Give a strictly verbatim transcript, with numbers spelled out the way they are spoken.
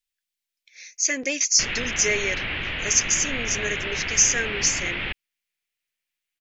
Sanda ay tetteddu Lezzayer? D aseqsi i nezmer ad d-nefk ass-a n wussan.